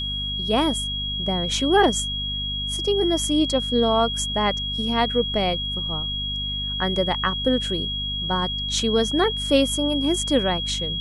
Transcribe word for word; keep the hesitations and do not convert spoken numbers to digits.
Yes, there she was, sitting on a seat of logs that he had repaired for her, under the apple tree, but she was not facing in his direction.